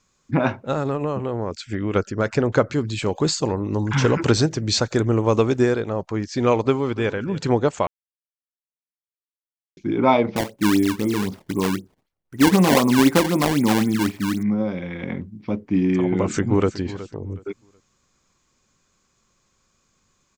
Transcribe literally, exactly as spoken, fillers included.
Ah, no, no, no, ma figurati, ma è che non capivo, dicevo, questo non, non ce l'ho presente, mi sa che me lo vado a vedere, no, poi sì, no, lo devo vedere, è l'ultimo che ha fatto. Sì, dai, infatti, quello è mostruoso. Perché io sono, non mi ricordo mai i nomi dei film, e infatti... No, ma figurati, figurati.